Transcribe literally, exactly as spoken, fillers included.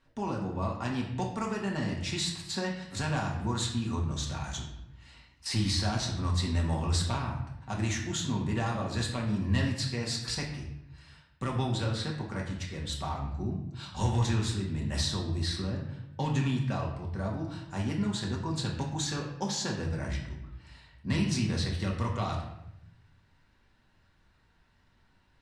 Polevoval ani po provedené čistce v řadách dvorských hodnostářů. Císař v noci nemohl spát a když usnul, vydával ze spaní nelidské skřeky. Probouzel se po kratičkém spánku, hovořil s lidmi nesouvisle, odmítal potravu a jednou se dokonce pokusil o sebevraždu. Nejdříve se chtěl prokládat